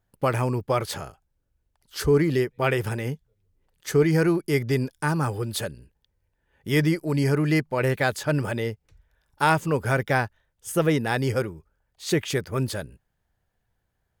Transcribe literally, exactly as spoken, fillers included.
पढाउनु पर्छ। छोरीले पढे भने छोरीहरू एक दिन आमा हुन्छन्। यदि उनीहरूले पढेका छन् भने आफ्नो घरका सबै नानीहरू शिक्षित हुन्छन्।